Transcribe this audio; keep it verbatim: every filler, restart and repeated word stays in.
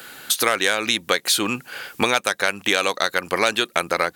Australia Lee Baek-sun mengatakan dialog akan berlanjut antara